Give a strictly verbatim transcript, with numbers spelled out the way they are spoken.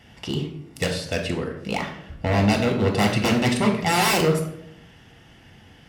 key. Yes, that you were. Yeah. Well, on that note, we'll talk to you again next week. All right.